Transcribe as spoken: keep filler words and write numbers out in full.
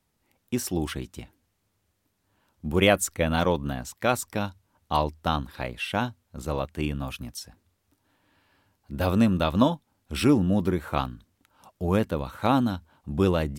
и слушайте. Бурятская народная сказка «Алтан-Хайша. Золотые ножницы». Давным-давно жил мудрый хан. У этого хана был один